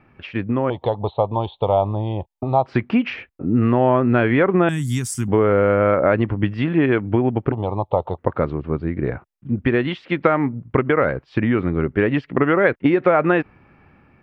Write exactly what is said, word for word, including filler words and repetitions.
очередной, как бы, с одной стороны, наци-кич, но, наверное, если бы они победили, было бы примерно так, как показывают в этой игре. Периодически там пробирает, серьезно говорю, периодически пробирает. И это одна из